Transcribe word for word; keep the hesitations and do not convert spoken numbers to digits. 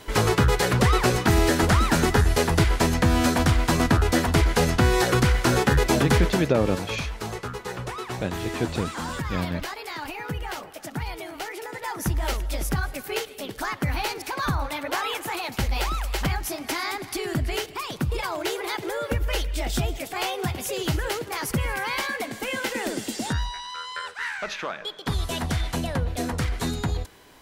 Bence kötü bir davranış. Bence kötü. Yani Let's try it.